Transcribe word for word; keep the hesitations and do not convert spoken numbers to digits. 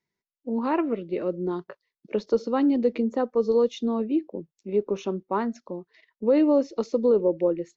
У Гарварді, однак, пристосування до кінця позолоченого віку, віку шампанського, виявилось особливо болісним.